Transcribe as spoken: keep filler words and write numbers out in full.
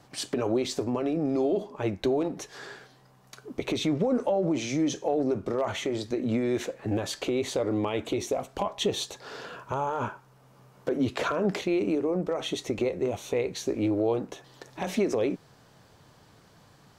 it's been a waste of money? No, I don't. Because you won't always use all the brushes that you've, in this case, or in my case, that I've purchased. Ah, but you can create your own brushes to get the effects that you want, if you'd like.